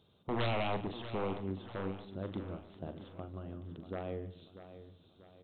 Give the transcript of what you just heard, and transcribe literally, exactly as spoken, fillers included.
But while I destroyed his host, I did not satisfy my own desires.